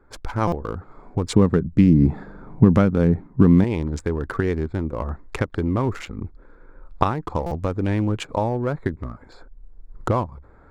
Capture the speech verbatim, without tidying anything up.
power, whatsoever it be, whereby they remain as they were created and are kept in motion, I call by the name which all recognize, God.